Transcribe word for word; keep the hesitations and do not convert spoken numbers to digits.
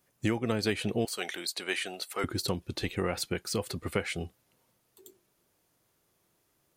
The organisation also includes divisions focused on particular aspects of the profession.